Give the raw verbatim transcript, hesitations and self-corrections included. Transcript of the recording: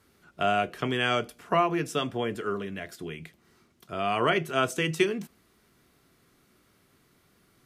uh, coming out probably at some point early next week. Uh, all right, uh, stay tuned.